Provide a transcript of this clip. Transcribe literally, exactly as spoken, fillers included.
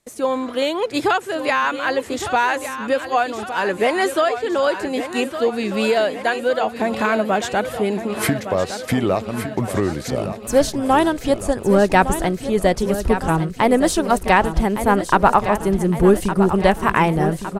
bringt. Ich hoffe, wir haben alle viel Spaß. Wir freuen uns alle. Wenn es solche Leute nicht gibt, so wie wir, dann würde auch kein Karneval stattfinden. Viel Spaß, viel Lachen und fröhlich sein. Zwischen neun und vierzehn Uhr gab es ein vielseitiges Programm. Eine Mischung aus Gardetänzern, aber auch aus den Symbolfiguren der Vereine.